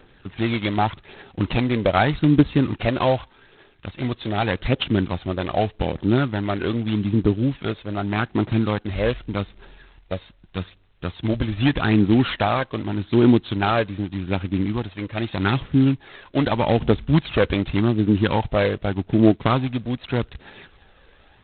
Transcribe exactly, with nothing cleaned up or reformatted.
Pflege gemacht und kenne den Bereich so ein bisschen und kenne auch das emotionale Attachment, was man dann aufbaut, ne? Wenn man irgendwie in diesem Beruf ist, wenn man merkt, man kann Leuten helfen, das, das, das, das mobilisiert einen so stark und man ist so emotional diese, diese Sache gegenüber, deswegen kann ich da nachfühlen. Und aber auch das Bootstrapping-Thema, wir sind hier auch bei, bei Gocomo quasi gebootstrapped.